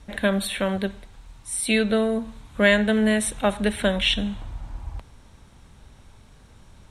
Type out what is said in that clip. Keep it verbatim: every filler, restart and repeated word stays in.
comes from the pseudo-randomness of the function.